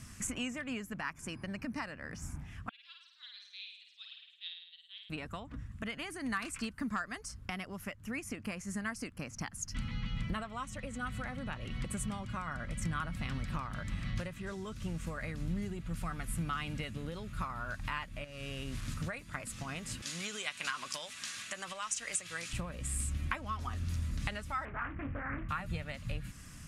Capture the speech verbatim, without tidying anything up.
It's easier to use the back seat than the competitors. When it comes to cargo space, it's what you expect in this vehicle, but it is a nice deep compartment, and it will fit three suitcases in our suitcase test. Now, the Veloster is not for everybody. It's a small car. It's not a family car. But if you're looking for a really performance-minded little car at a great price point, really economical, then the Veloster is a great choice. I want one. And as far as I'm concerned, I give it a